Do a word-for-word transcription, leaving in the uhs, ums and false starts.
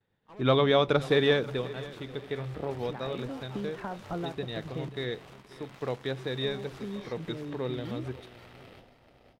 Y luego había otra serie de una chica que era un robot adolescente y tenía como que su propia serie de sus propios problemas de chica.